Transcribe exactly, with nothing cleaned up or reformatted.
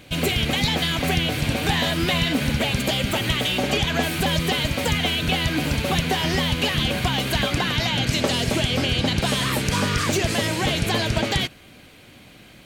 Human race all about